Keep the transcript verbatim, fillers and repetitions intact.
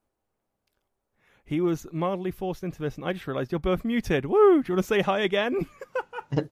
He was mildly forced into this, and I just realised you're both muted. Woo! Do you want to say hi again?